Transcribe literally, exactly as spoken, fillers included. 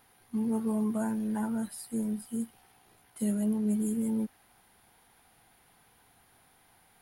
umururumba nabasinzi bitewe nimirire mibi